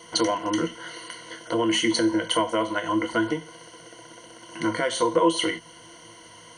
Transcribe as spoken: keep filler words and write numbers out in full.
to one hundred. I don't want to shoot anything at twelve thousand eight hundred, thank you. Okay, so those three.